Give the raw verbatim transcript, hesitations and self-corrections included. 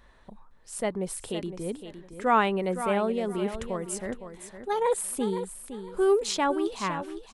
said Miss Katydid, drawing an azalea leaf towards her. "Let us see. Whom shall we have?